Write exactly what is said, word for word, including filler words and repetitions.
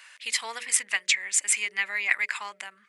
He told of his adventures as he had never yet recalled them.